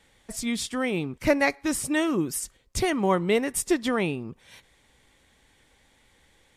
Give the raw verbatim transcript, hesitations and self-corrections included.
As you stream, connect the snooze. ten more minutes to dream.